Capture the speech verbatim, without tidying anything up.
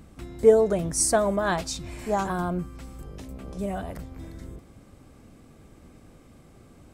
building so much. Yeah. Um, you know.